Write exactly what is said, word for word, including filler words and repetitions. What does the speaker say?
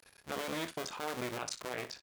The relief was hardly less great.